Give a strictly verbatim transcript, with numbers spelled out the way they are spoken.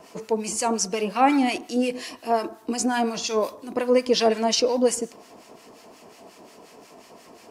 по місцям зберігання. І ми знаємо, що, на превеликий жаль, в нашій області